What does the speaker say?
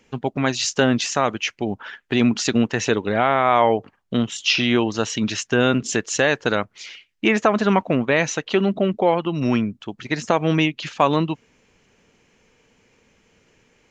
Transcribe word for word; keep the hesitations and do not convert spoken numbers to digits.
um pouco mais distante, sabe? Tipo, primo de segundo, terceiro grau, uns tios assim distantes, etcétera. E eles estavam tendo uma conversa que eu não concordo muito, porque eles estavam meio que falando